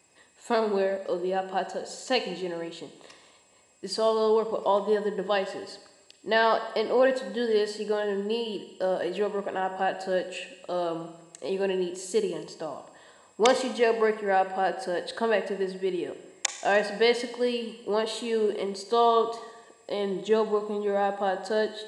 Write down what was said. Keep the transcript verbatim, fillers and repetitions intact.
firmware of the iPod Touch second generation. This all will work with all the other devices. Now, in order to do this, you're going to need uh, a jailbroken iPod Touch, um, and you're going to need Cydia installed. Once you jailbreak your iPod Touch, come back to this video. Alright, so basically, once you installed and jailbroken your iPod Touch,